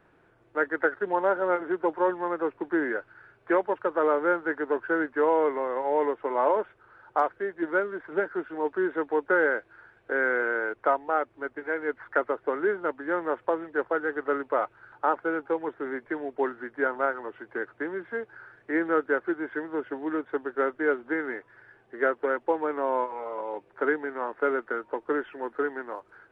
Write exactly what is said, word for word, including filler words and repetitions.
να κοιταχτεί μονάχα να λυθεί το πρόβλημα με τα σκουπίδια. Και όπως καταλαβαίνετε και το ξέρει και όλο, όλος ο λαός, αυτή η κυβέρνηση δεν χρησιμοποίησε ποτέ ε, τα ΜΑΤ με την έννοια της καταστολής να πηγαίνουν να σπάζουν κεφάλια κτλ. Αν θέλετε όμως τη δική μου πολιτική ανάγνωση και εκτίμηση, είναι ότι αυτή τη στιγμή το Συμβούλιο της Επικρατείας δίνει για το επόμενο τρίμηνο, αν θέλετε, το κρίσιμο τρίμηνο,